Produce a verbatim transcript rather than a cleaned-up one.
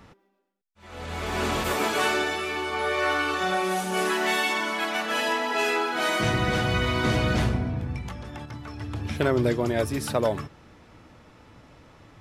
شنوندگان عزیز سلام.